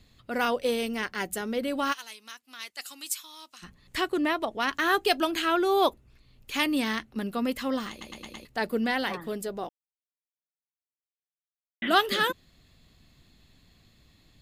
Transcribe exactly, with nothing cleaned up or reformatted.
เราเองอ่ะอาจจะไม่ได้ว่าอะไรมากมายแต่เขาไม่ชอบอ่ะถ้าคุณแม่บอกว่าอ้าวเก็บรองเท้าลูกแค่เนี้ยมันก็ไม่เท่าไหร่แต่คุณแม่หลายคนจะบอกรองเท้า